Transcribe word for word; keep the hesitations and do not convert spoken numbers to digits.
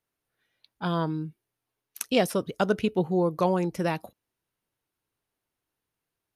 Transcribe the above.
Um, yeah, so the other people who are going to that